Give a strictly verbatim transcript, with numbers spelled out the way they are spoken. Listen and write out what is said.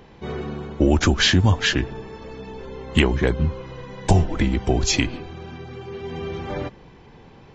无助失望时，有人不离不弃。